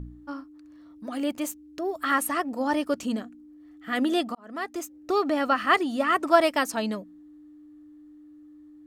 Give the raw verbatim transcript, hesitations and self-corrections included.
मैले त्यस्तो आशा गरेको थिइनँ। हामीले घरमा त्यस्तो व्यवहार याद गरेका छैनौँ।